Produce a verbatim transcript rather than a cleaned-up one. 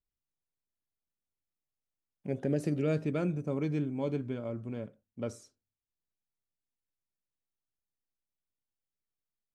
انت ماسك دلوقتي بند توريد المواد الب- البناء بس؟